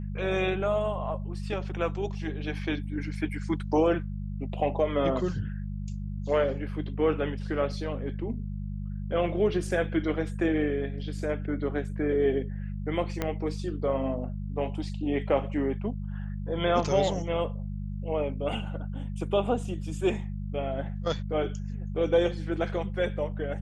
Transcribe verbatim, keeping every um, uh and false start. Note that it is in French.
Et là, aussi avec la boxe, j'ai j'ai fait, je fais du football. Je prends comme C'est un- cool. ouais, du football, de la musculation et tout. Et en gros, j'essaie un peu de rester, j'essaie un peu de rester le maximum possible dans, dans tout ce qui est cardio et tout. Et mais Ouais, t'as avant, raison. mais, a- ouais, ben, c'est pas facile, tu sais. Ben, Ouais. toi, toi, d'ailleurs, tu fais de la compète, donc. euh,